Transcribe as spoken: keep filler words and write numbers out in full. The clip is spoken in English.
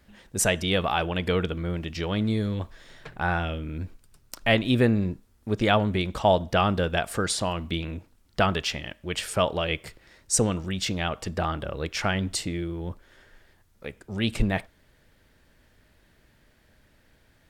this idea of I want to go to the moon to join you. Um, and even with the album being called Donda, that first song being Donda Chant, which felt like someone reaching out to Donda, like trying to like reconnect.